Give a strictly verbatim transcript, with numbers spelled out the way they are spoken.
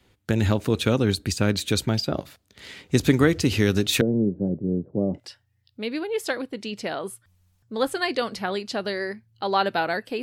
been helpful to others besides just myself. It's been great to hear that sharing these ideas, well... Maybe when you start with the details, Melissa and I don't tell each other a lot about our case